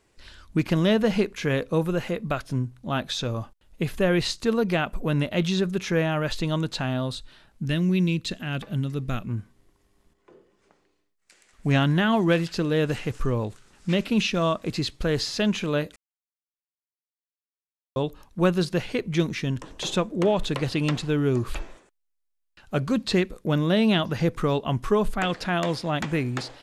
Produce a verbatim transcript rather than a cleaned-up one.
We can lay the hip tray over the hip batten like so. If there is still a gap when the edges of the tray are resting on the tiles, then we need to add another batten. We are now ready to lay the hip roll, making sure it is placed centrally. Weathers the hip junction to stop water getting into the roof. A good tip when laying out the hip roll on profile tiles like these